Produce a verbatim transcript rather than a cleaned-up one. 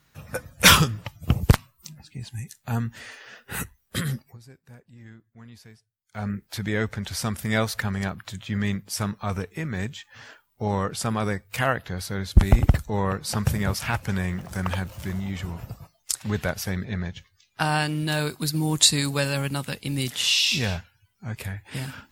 Excuse me. Um, was it that you, when you say um, to be open to something else coming up, did you mean some other image, or some other character, so to speak, or something else happening than had been usual with that same image? Uh, no, it was more to whether another image... Yeah, okay. Yeah.